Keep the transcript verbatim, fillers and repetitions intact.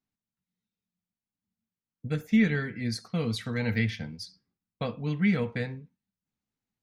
The theatre is closed for renovations, but will reopen